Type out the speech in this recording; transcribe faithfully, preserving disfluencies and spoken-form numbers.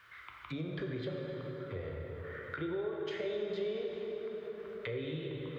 int b죠. 예. 그리고 change a